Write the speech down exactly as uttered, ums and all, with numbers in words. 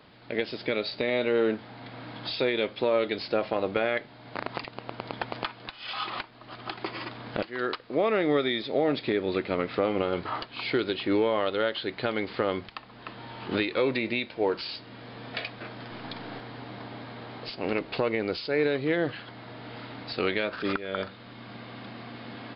I guess it's got a standard SATA plug and stuff on the back. Now, if you're wondering where these orange cables are coming from, and I'm sure that you are, they're actually coming from the O D D ports. So I'm going to plug in the SATA here. So we got the uh,